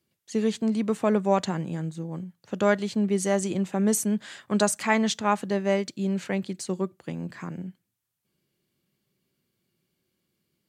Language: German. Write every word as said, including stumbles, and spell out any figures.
Sie richten liebevolle Worte an ihren Sohn, verdeutlichen, wie sehr sie ihn vermissen und dass keine Strafe der Welt ihnen Frankie zurückbringen kann.